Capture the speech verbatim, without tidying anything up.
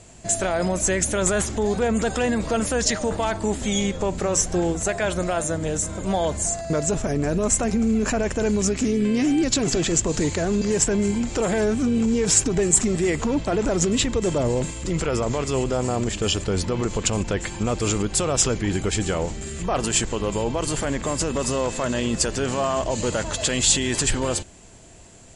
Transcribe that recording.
Ekstra emocje, ekstra zespół. Byłem na kolejnym koncercie chłopaków i po prostu za każdym razem jest moc. Bardzo fajne. No z takim charakterem muzyki nie, nie często się spotykam. Jestem trochę nie w studenckim wieku, ale bardzo mi się podobało. Impreza bardzo udana. Myślę, że to jest dobry początek na to, żeby coraz lepiej tego się działo. Bardzo się podobał. Bardzo fajny koncert, bardzo fajna inicjatywa. Oby tak częściej. Jesteśmy po raz